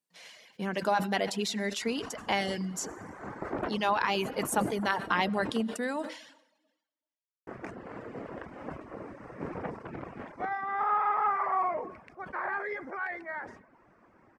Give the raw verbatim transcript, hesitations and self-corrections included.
you know, to go have a meditation retreat. And, you know, I, it's something that I'm working through. What the hell are you playing at?